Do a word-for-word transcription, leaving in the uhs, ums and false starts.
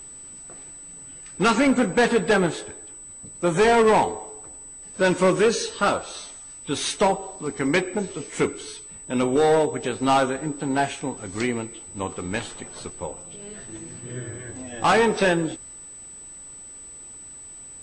Nothing could better demonstrate that they are wrong than for this House to stop the commitment of troops in a war which has neither international agreement nor domestic support. I intend